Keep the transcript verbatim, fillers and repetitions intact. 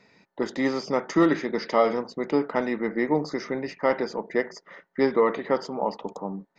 Durch dieses natürliche Gestaltungsmittel kann die Bewegungsgeschwindigkeit des Objekts viel deutlicher zum Ausdruck kommen.